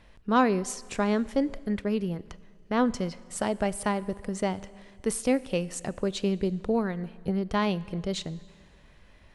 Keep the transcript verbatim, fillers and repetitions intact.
Marius, triumphant and radiant, mounted side by side with Cosette the staircase up which he had been borne in a dying condition.